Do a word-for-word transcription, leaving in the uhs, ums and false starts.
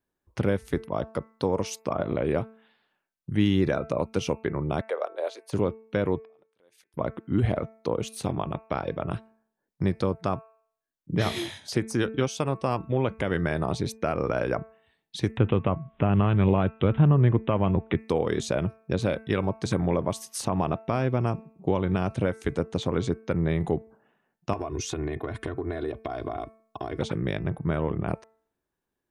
treffit vaikka torstaille ja viideltä olette sopinut näkevänne ja sitten sulle perutaan ne treffit vaikka yhdeltätoista samana päivänä. Niin tota, ja sitten jos sanotaan, mulle kävi meinaan siis tälleen ja sitten tota, tämä nainen laittoi, että hän on niinku tavannutkin toisen ja se ilmoitti sen mulle vasta samana päivänä, kun oli nämä treffit, että se oli sitten niinku tavannut sen niinku ehkä joku neljä päivää aikaisemmin ennen kuin meillä oli nämä